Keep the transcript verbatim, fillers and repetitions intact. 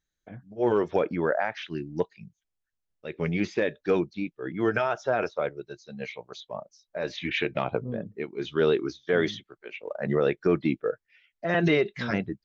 more of what you were actually looking for. Like when you said go deeper, you were not satisfied with its initial response, as you should not have mm. been. It was really, it was very mm. superficial. And you were like, go deeper. And it mm. kind of